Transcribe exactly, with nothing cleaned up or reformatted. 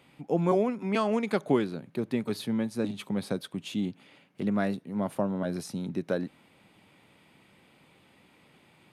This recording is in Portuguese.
A minha única coisa que eu tenho com esse filme, antes da gente começar a discutir ele mais, de uma forma mais assim, detalhada,